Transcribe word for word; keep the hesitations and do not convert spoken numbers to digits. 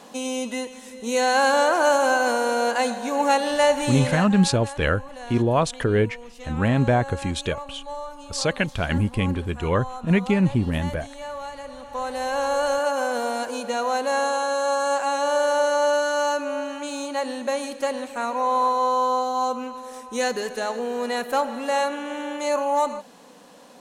When he found himself there, he lost courage and ran back a few steps. A second time he came to the door, and again he ran back.